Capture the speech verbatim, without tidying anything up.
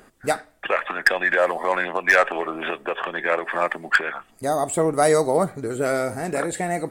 Ja. Prachtige kandidaat om Groningen kandidaat te worden. Dus dat, dat gun ik haar ook van harte, moet ik zeggen. Ja, absoluut. Wij ook hoor. Dus uh, hè, daar is geen enkel